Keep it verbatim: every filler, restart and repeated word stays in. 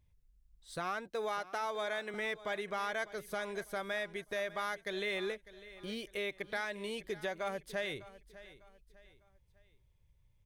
शान्त वातावरणमे परिवारक सङ्ग समय बितयबाक लेल ई एकटा नीक जगह छै।